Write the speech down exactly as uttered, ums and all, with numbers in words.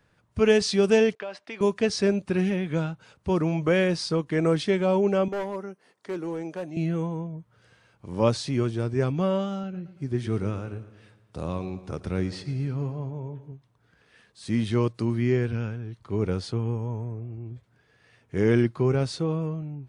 precio del castigo que se entrega por un beso que no llega a un amor que lo engañó. Vacío ya de amar y de llorar tanta traición. Si yo tuviera el corazón, el corazón